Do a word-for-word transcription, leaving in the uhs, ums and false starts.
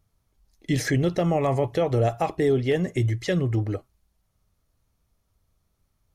Il fut notamment l'inventeur de la harpe éolienne et du piano double.